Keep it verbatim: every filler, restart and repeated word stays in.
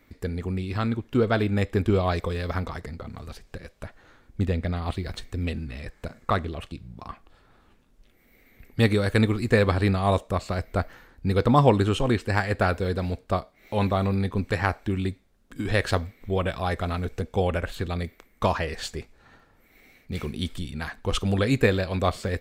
sitten niin, niin ihan niin työvälineiden, työaikojen ja vähän kaiken kannalta sitten, että mitenkä nämä asiat sitten menee, että kaikilla olisi kivaa. Minäkin olen ehkä niin itse vähän siinä altaassa, että, niin kuin, että mahdollisuus olisi tehdä etätöitä, mutta on tainnut niin tehdä yli yhdeksän vuoden aikana nyt Codersilla niin kahdesti niin ikinä, koska mulle itselle on taas se,